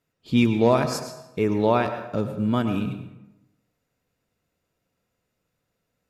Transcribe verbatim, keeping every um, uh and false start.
He lost a lot of money.